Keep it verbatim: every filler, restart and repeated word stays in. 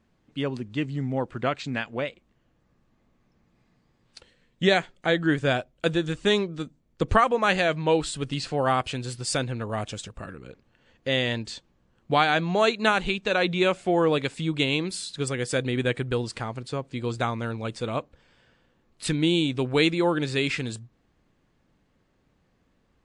be able to give you more production that way. Yeah, I agree with that. Uh, the, the thing, the, the problem I have most with these four options is the send him to Rochester part of it. And why I might not hate that idea for like a few games, because like I said, maybe that could build his confidence up if he goes down there and lights it up. To me, the way the organization is